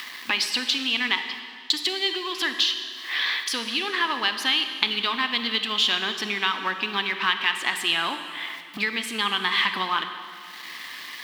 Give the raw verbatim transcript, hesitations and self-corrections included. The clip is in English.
by searching the internet, just doing a Google search. So if you don't have a website and you don't have individual show notes and you're not working on your podcast S E O, you're missing out on a heck of a lot of